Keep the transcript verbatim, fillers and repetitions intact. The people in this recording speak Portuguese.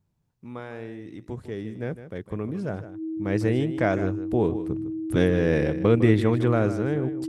Mas, e porque aí, né, vai economizar. Mas aí em casa, pô, é, bandejão de lasanha,